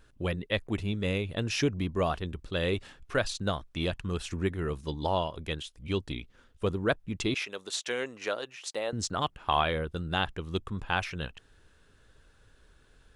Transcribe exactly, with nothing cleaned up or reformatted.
When equity may and should be brought into play, press not the utmost rigor of the law against the guilty, for the reputation of the stern judge stands not higher than that of the compassionate.